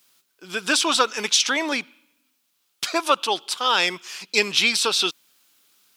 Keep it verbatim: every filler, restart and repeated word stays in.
This was an extremely pivotal time in Jesus'